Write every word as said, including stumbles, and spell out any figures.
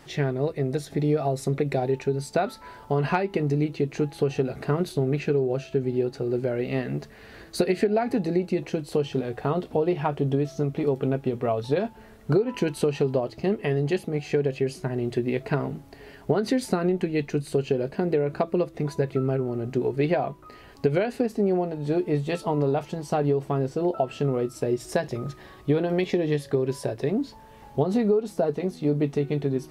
channel. In this video, I'll simply guide you through the steps on how you can delete your Truth Social account, so make sure to watch the video till the very end. So if you'd like to delete your Truth Social account, all you have to do is simply open up your browser, go to truth social dot com, and then just make sure that you're signed into the account. Once you're signed into your Truth Social account, there are a couple of things that you might want to do over here. The very first thing you want to do is just on the left hand side, you'll find this little option where it says settings. You want to make sure to just go to settings. Once you go to settings, you'll be taken to this